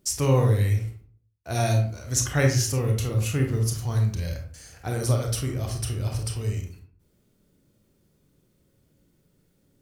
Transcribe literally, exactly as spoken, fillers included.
story. Um, this crazy story on Twitter. I'm sure you'll be able to find it. And it was like a tweet after tweet after tweet.